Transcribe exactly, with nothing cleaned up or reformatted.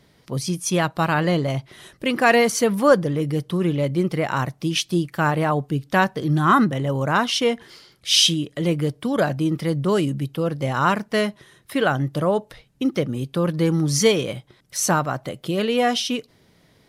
Poziția Paralele, prin care se văd legăturile dintre artiștii care au pictat în ambele orașe și legătura dintre doi iubitori de arte, filantropi, întemeitori de muzee, Sava Techelia și